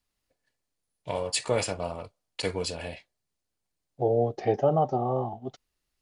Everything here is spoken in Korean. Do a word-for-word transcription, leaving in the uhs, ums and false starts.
어, 치과 의사가 되고자 해. 오, 대단하다.